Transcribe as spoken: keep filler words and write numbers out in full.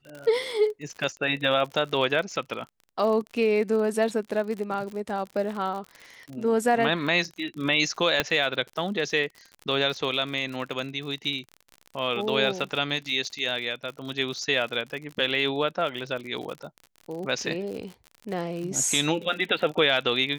अ, इसका सही जवाब था दो हज़ार सत्रह। ओके, दो हज़ार सत्रह भी दिमाग में था, पर हाँ, हम्म, दो हज़ार। मैं मैं इस, मैं इसको ऐसे याद रखता हूँ जैसे दो हज़ार सोलह में नोटबंदी हुई थी और ओ, दो हज़ार सत्रह में जीएसटी आ गया था, तो मुझे उससे याद रहता है कि पहले ये हुआ था, अगले साल ये हुआ था। वैसे ओके, नाइस। कि नोटबंदी तो सबको याद होगी,